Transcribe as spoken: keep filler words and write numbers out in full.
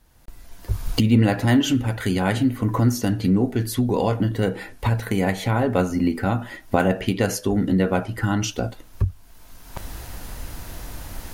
Die dem lateinischen Patriarchen von Konstantinopel zugeordnete Patriarchalbasilika war der Petersdom in der Vatikanstadt.